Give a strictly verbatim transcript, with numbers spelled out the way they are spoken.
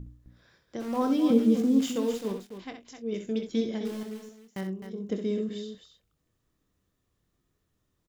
The morning and evening shows were packed with meaty analysis and interviews.